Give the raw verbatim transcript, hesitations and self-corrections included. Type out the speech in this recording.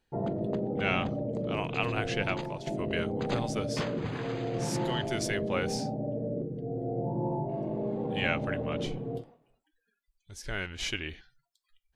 No, I don't. I don't actually have claustrophobia. What the hell is this? This is going to the same place. Yeah, pretty much. That's kind of shitty.